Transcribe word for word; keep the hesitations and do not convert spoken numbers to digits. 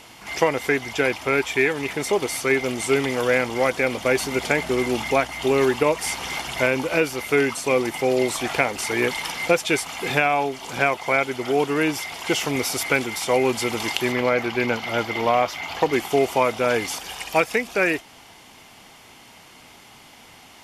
Trying to feed the jade perch here, and you can sort of see them zooming around right down the base of the tank, the little black blurry dots, and as the food slowly falls you can't see it. That's just how how cloudy the water is, just from the suspended solids that have accumulated in it over the last probably four or five days. I think they